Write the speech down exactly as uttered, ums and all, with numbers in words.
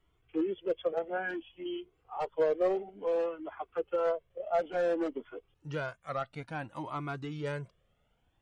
پێویست بە چەڵەنایەکی عەقلانە و لە حەقیقەتە ئاژایە نەبکات. جا عێراقیەکان ئەو ئامادەییان